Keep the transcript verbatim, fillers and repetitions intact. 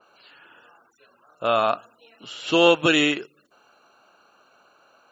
uh, sobre